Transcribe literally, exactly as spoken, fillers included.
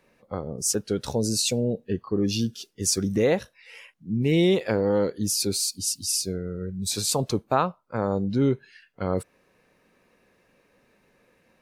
euh, cette transition écologique et solidaire, mais euh, ils, se, ils, ils se, ne se sentent pas euh, de euh,